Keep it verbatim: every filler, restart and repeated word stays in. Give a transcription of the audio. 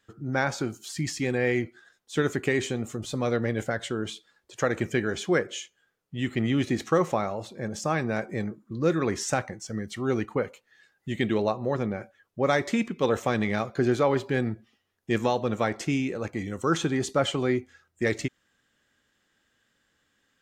massive C C N A certification from some other manufacturers to try to configure a switch. You can use these profiles and assign that in literally seconds. I mean, it's really quick. You can do a lot more than that. What I T people are finding out, because there's always been the involvement of I T, like a university especially, the I T